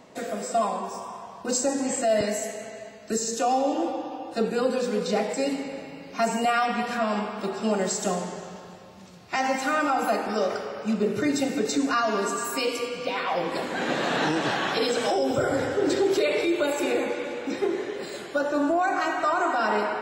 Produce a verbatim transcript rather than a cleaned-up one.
from Psalms, which simply says, "The stone the builders rejected has now become the cornerstone." At the time, I was like, look, you've been preaching for two hours, sit down. It is over. You can't keep us here. But the more I thought about it,